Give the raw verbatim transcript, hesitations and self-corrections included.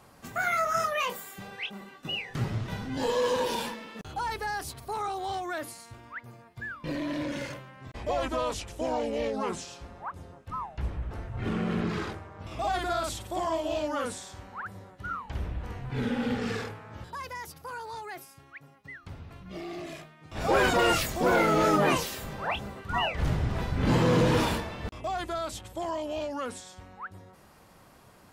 For a walrus! I've asked for a walrus! I've asked for a walrus! I've asked for a walrus! I've asked for a walrus! I've asked for a walrus! I've asked for a walrus!